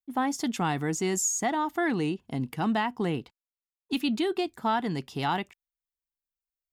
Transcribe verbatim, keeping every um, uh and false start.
advice to drivers is set off early and come back late. If you do get caught in the chaotic